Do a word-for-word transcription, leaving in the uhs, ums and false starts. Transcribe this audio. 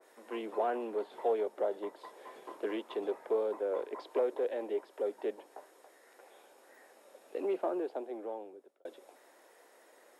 Everyone was for your projects, the rich and the poor, the exploiter and the exploited. Then we found there was something wrong with the project.